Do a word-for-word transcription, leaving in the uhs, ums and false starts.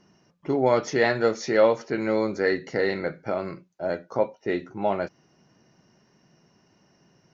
Towards the end of the afternoon they came upon a Coptic monastery.